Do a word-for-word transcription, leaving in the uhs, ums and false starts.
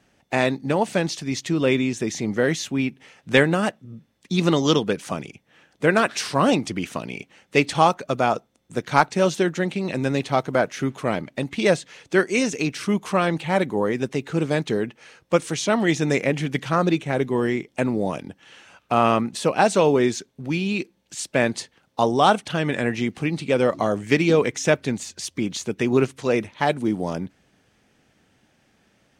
And no offense to these two ladies, they seem very sweet. They're not even a little bit funny. They're not trying to be funny. They talk about the cocktails they're drinking, and then they talk about true crime. And P S, there is a true crime category that they could have entered, but for some reason they entered the comedy category and won. Um, so as always, we spent a lot of time and energy putting together our video acceptance speech that they would have played had we won.